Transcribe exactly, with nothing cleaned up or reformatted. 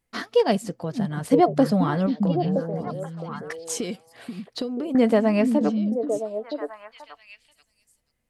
한계가 있을 거잖아. 새벽 배송 안 올 거면. 그치. 좀비 있는 세상에 새벽 그치.